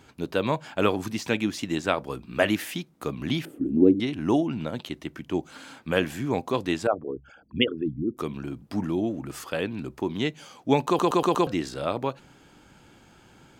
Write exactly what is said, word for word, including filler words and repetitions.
notamment. Alors, vous distinguez aussi des arbres maléfiques, comme l'if, le noyer, l'aulne, hein, qui étaient plutôt mal vus, encore des arbres merveilleux, comme le bouleau ou le frêne, le pommier, ou encore, encore, encore des arbres